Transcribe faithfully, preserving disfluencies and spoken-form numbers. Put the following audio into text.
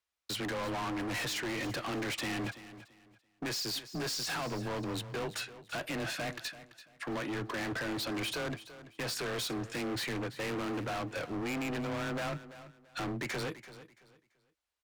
as we go along in the history, and to understand this is this is how the world was built, uh, in effect, from what your grandparents understood. Yes, there are some things here that they learned about that we needed to learn about, um, because it,